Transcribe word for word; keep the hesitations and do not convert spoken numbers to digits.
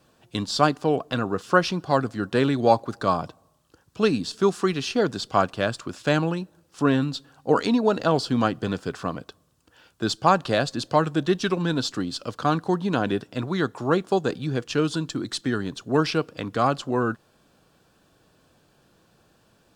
insightful, and a refreshing part of your daily walk with God. Please feel free to share this podcast with family, friends, or anyone else who might benefit from it. This podcast is part of the digital ministries of Concord United, and we are grateful that you have chosen to experience worship and God's Word